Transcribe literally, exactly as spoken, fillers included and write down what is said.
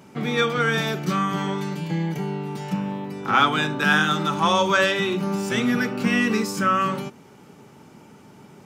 I'll be over it long. I went down the hallway singing a candy song.